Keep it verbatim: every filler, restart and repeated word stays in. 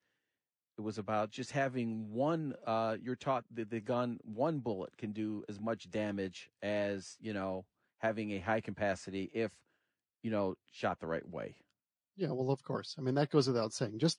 It was about just having one, uh, you're taught that the gun, one bullet can do as much damage as, you know, having a high capacity if, you know, shot the right way. Yeah, well, of course. I mean, that goes without saying. Just